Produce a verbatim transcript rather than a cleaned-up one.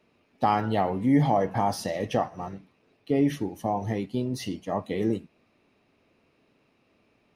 但由於害怕寫作文，幾乎放棄堅持咗幾年